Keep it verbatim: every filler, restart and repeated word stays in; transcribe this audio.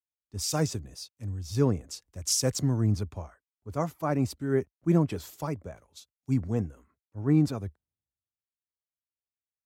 decisiveness, and resilience that sets Marines apart. With our fighting spirit, we don't just fight battles, we win them. Marines are the